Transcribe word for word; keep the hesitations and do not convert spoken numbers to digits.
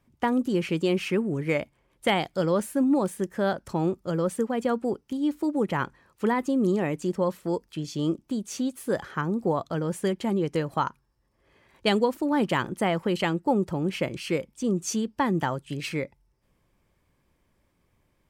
当地时间十五日，在俄罗斯莫斯科同俄罗斯外交部第一副部长弗拉基米尔·基托夫举行第七次韩国俄罗斯战略对话。两国副外长在会上共同审视近期半岛局势。